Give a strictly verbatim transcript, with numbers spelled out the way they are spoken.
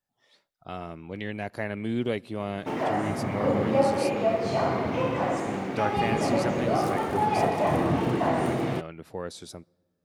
Um, when you're in that kind of mood, like you want to read some more words, just some dark fantasy, something, it's like go for something, you know, into forest or something.